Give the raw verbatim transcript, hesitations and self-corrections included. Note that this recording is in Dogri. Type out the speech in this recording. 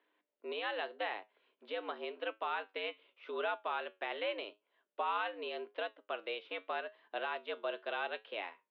नेहा लगदा है जे महेंद्रपाल ते शूरापाल पैह्ले ने पाल नियंत्रित प्रदेशें पर राज्य बरकरार रखेआ है।